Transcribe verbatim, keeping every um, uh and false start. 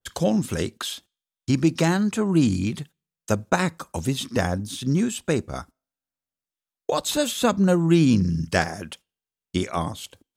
cornflakes, he began to read the back of his dad's newspaper. "What's a submarine, Dad?" he asked.